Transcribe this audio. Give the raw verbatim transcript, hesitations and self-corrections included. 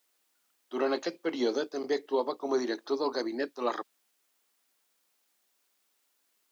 Durant aquest període també actuava com a director del Gabinet de la República.